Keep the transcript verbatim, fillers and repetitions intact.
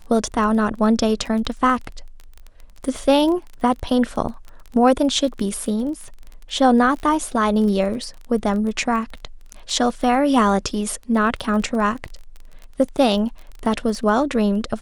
wilt thou not one day turn to fact? The thing that painful, more than should be seems, shall not thy sliding years with them retract, shall fair realities not counteract? The thing that was well dreamed of